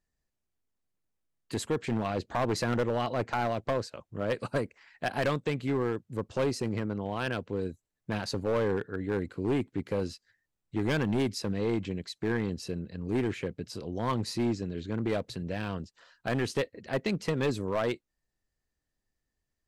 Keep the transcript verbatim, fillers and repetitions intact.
description-wise, probably sounded a lot like Kyle Okposo, right? Like, I don't think you were replacing him in the lineup with Matt Savoy or, or Yuri Kulich, because you're going to need some age and experience and, and leadership. It's a long season. There's going to be ups and downs. I understand. I think Tim is right